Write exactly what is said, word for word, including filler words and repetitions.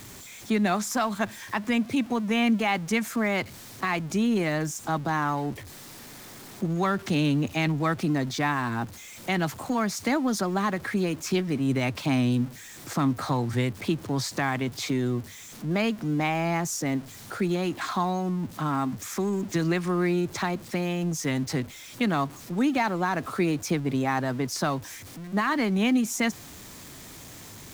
You know, so I think people then got different ideas about working and working a job. And of course, there was a lot of creativity that came from COVID. People started to make masks and create home um, food delivery type things. And to, you know, we got a lot of creativity out of it. So not in any sense